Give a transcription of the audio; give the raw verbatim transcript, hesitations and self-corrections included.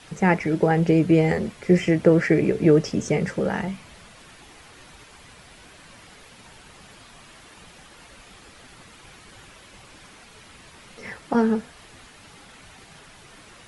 价值观这边就是都是有有体现出来。哇